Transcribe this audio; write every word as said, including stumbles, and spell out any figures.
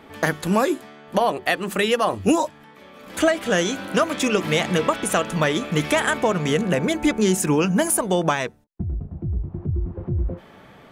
แอบทำไมบ้องแอบฟรีบ้องหัวคล้ายๆน้องมาจูลูกเนี่ยเนื้อบัตรพิเศษทำไมในการอ่านปอร์เมียนได้เมียนเพียบงีสรูลนั่งสัมโบแบบ